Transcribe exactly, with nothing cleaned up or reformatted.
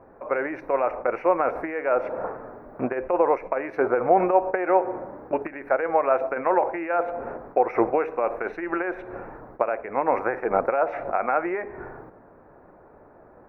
Previsto las personas ciegas de todos los países del mundo, pero utilizaremos las tecnologías, por supuesto accesibles, para que no nos dejen atrás a nadie.